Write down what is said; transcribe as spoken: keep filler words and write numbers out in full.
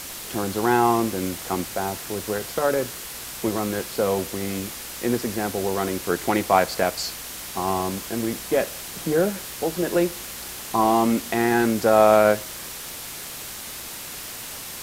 turns around and comes back towards where it started. We run this, so we, in this example, we're running for twenty-five steps, um, and we get here, ultimately, um, and uh,